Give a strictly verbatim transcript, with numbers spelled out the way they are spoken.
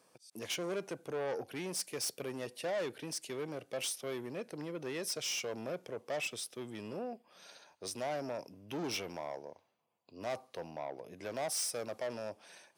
Якщо говорити про українське сприйняття і український вимір Першої світової війни, то мені видається, що ми про Першу світову війну знаємо дуже мало, надто мало. І для нас це, напевно,